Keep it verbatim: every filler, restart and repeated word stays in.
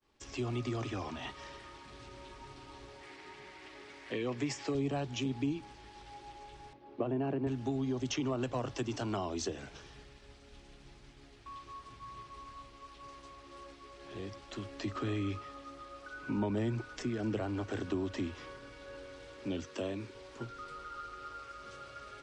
di Orione. E ho visto i raggi B balenare nel buio vicino alle porte di Tannhäuser. E tutti quei momenti andranno perduti nel tempo